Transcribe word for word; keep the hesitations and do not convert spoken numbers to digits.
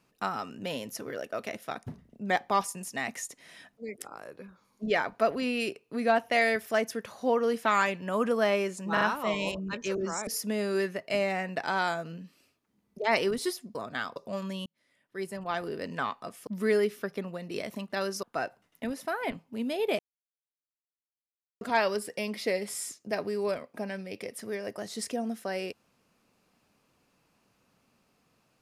um, Maine. So we were like, okay, fuck, Boston's next. Oh my God. Yeah, but we we got there. Flights were totally fine, no delays, wow, nothing. I'm it surprised. was smooth, and um, yeah, it was just blown out. Only reason why we would not have really freaking windy. I think that was, but it was fine. We made it. Kyle was anxious that we weren't gonna make it, so we were like, let's just get on the flight.